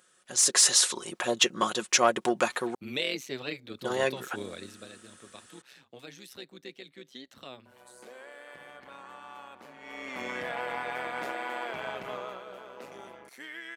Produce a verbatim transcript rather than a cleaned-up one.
As successfully, Padgett might have tried to pull back a Mais c'est vrai que de temps en temps, il faut aller se balader un peu partout. On va juste réécouter quelques titres.